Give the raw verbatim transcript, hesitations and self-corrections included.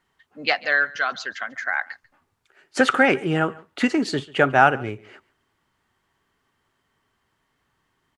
and get their job search on track. So that's great. You know, two things that jump out at me.